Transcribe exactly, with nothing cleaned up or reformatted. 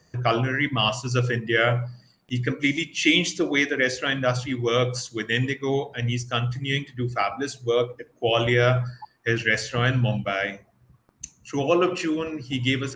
culinary masters of India. He completely changed the way the restaurant industry works with Indigo, and he's continuing to do fabulous work at Qualia, his restaurant in Mumbai. Through all of June, he gave us